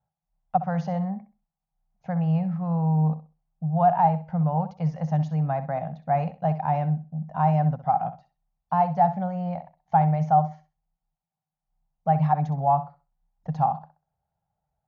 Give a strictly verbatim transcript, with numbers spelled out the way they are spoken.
a person for me who what I promote is essentially my brand, right? Like I am, I am the product. I definitely find myself like having to walk the talk.